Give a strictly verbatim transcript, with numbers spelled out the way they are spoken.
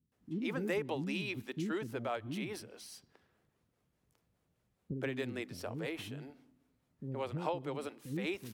Even they believed the truth about Jesus, but it didn't lead to salvation. It wasn't hope, it wasn't faith